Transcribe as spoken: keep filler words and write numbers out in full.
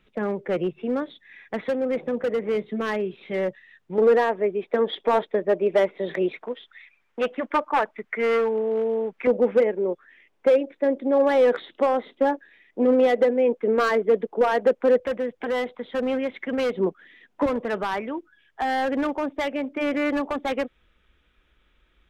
estão caríssimas, as famílias estão cada vez mais uh, vulneráveis e estão expostas a diversos riscos, e aqui o pacote que o, que o Governo tem, portanto, não é a resposta, nomeadamente, mais adequada para todas para estas famílias que mesmo com trabalho uh, não conseguem ter, não conseguem